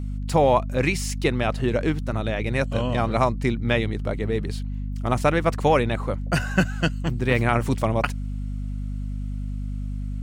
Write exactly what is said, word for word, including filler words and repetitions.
ta risken med att hyra ut den här lägenheten oh. i andra hand till mig och mitt Backyard Babies. Annars hade vi varit kvar i Nässjö. Drängen hade fortfarande varit